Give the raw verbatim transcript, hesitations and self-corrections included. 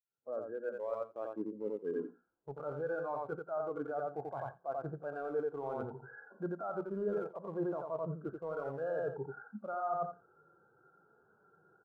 Prazer é nosso estar aqui com vocês. O prazer é nosso, deputado. Obrigado por participar desse painel eletrônico. Deputado, eu queria aproveitar o fato de que o senhor é um médico para